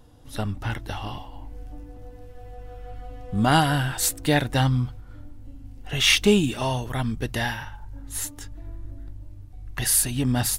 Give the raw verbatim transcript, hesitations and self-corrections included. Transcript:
زنپرده ها. مست گردم رشته ای آرم به دست، قصه مست